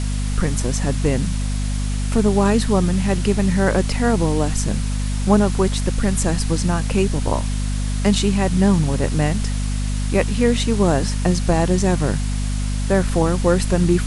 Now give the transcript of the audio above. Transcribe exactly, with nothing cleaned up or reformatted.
Princess had been. For the wise woman had given her a terrible lesson, one of which the princess was not capable, and she had known what it meant. Yet here she was, as bad as ever, therefore worse than before.